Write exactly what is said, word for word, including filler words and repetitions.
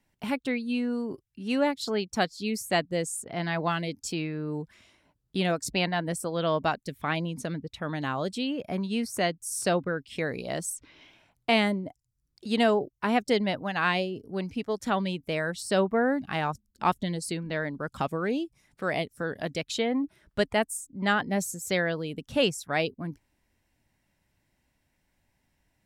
Hector, you you actually touched, you said this, and I wanted to, you know, expand on this a little about defining some of the terminology. And you said sober curious. And, you know, I have to admit, when I when people tell me they're sober, I often assume they're in recovery for for addiction, but that's not necessarily the case, right? When